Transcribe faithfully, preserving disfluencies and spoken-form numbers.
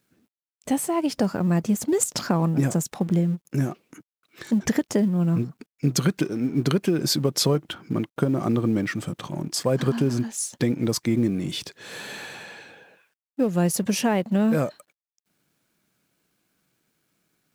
Das sage ich doch immer. Dieses Misstrauen ja. ist das Problem. Ja. Ein Drittel nur noch. Ein, ein, Drittel, ein Drittel ist überzeugt, man könne anderen Menschen vertrauen. Zwei Drittel ah, sind, denken das Gegen nicht. Ja, weißt du Bescheid, ne? Ja.